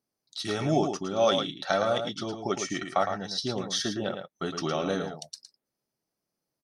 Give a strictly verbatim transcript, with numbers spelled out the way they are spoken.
节目主要以台湾一周过去发生的新闻事件为主要内容。